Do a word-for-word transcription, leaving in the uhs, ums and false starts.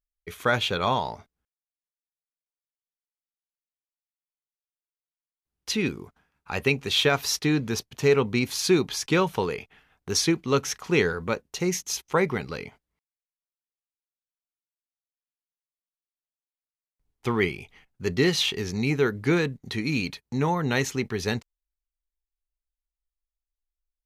fresh at all. two. I think the chef stewed this potato beef soup skillfully. The soup looks clear but tastes fragrantly. three. The dish is neither good to eat nor nicely presented.